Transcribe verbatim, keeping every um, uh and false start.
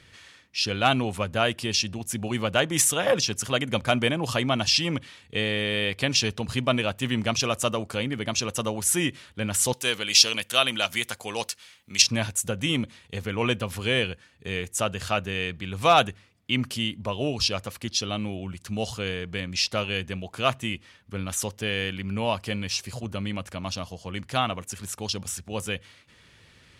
שלנו, ודאי כשידור ציבורי, ודאי בישראל, שצריך להגיד, גם כאן בינינו חיים אנשים, אה, כן, שתומכים בנרטיבים גם של הצד האוקראיני וגם של הצד הרוסי, לנסות אה, ולהישאר ניטרלים, להביא את הקולות משני הצדדים, אה, ולא לדברר אה, צד אחד אה, בלבד, אם כי ברור שהתפקיד שלנו הוא לתמוך אה, במשטר אה, דמוקרטי, ולנסות אה, למנוע, כן, שפיכות דמים עד כמה שאנחנו יכולים כאן, אבל צריך לזכור שבסיפור הזה,